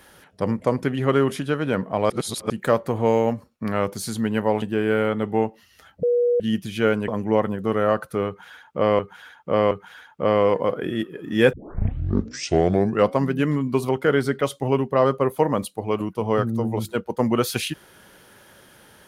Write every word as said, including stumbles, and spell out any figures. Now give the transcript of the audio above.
Tam, tam ty výhody určitě vidím, ale co se týká toho, ty jsi zmiňoval, že děje, nebo dít, že někdo Angular, někdo React uh, uh, uh, je psáno. Já tam vidím dost velké rizika z pohledu právě performance, z pohledu toho, jak to vlastně potom bude sešít.